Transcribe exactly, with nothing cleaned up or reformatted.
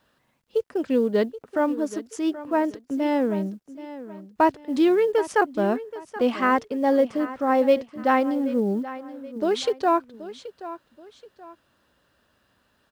he concluded from her subsequent marrying. But during the supper they had in a little private dining room, though she talked